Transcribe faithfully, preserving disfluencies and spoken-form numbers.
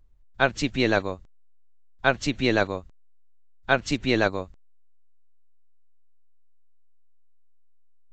Archipiélago. Archipiélago. Archipiélago.